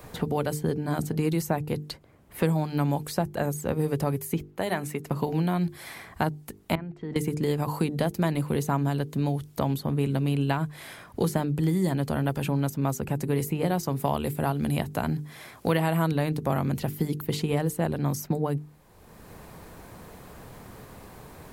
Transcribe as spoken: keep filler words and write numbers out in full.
på båda sidorna. Alltså det är ju säkert för honom också att alltså, överhuvudtaget sitta i den situationen. Att en tid i sitt liv har skyddat människor i samhället mot dem som vill dem illa. Och sen bli en av de där personerna som alltså kategoriseras som farlig för allmänheten. Och det här handlar ju inte bara om en trafikförseelse eller någon små